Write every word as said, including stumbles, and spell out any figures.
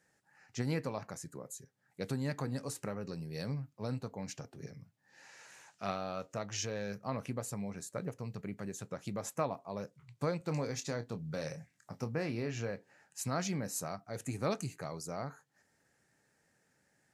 Čiže nie je to ľahká situácia. Ja to nejako neospravedlňujem, len to konštatujem. Uh, takže áno, chyba sa môže stať a v tomto prípade sa tá chyba stala. Ale poviem k tomu ešte aj to B. A to B je, že snažíme sa aj v tých veľkých kauzách